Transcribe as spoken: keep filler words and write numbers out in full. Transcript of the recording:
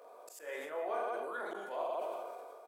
say, you know what, we're going to move up